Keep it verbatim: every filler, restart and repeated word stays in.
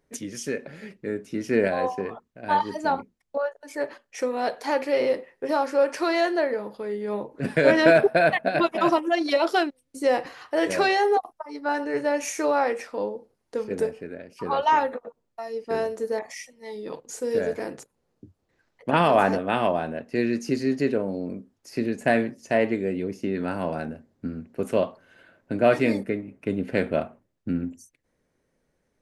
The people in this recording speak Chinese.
提示，有提示还是还是挺。说就是什么，他这我想说抽烟的人会用，而且会用好像也很明显。而且抽对，烟的话，一般都是在室外抽，对不是的，对？是的，是的，是的，然后蜡烛的话，一是的，般就在室内用，所以就对。这样子蛮好玩的，猜。蛮好玩的。就是其实这种其实猜猜这个游戏蛮好玩的，嗯，不错，很高兴那你跟你跟你配合，嗯。